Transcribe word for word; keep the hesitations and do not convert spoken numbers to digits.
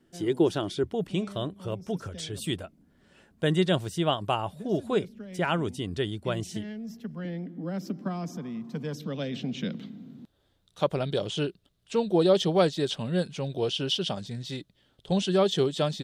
结构上是不平衡和不可持续的。本届政府希望把互惠加入进这一关系。卡普兰表示，中国要求外界承认中国是市场经济，同时要求将其